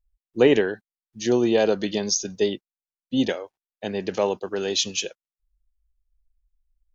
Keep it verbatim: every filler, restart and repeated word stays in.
Later, Julieta begins to date Beto and they develop a relationship.